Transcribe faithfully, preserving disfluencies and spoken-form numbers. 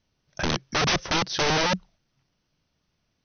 eine Überfunktion